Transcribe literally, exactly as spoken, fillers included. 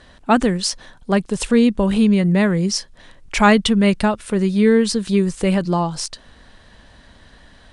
Others, like the three Bohemian Marys, tried to make up for the years of youth they had lost.